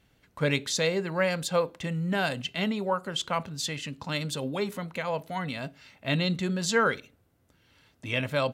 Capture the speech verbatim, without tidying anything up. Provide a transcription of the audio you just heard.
Critics say the Rams hope to nudge any workers' compensation claims away from California and into Missouri. The N F L